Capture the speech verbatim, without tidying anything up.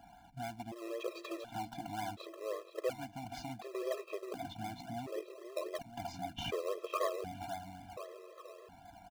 Everything seemed to be like it was.